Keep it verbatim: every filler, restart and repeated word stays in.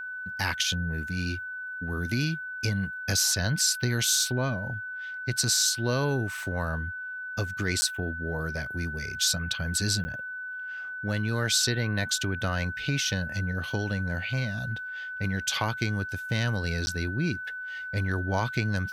action movie worthy in a sense. They are slow. It's a slow form of graceful war that we wage sometimes, isn't it? When you're sitting next to a dying patient and you're holding their hand and you're talking with the family as they weep and you're walking them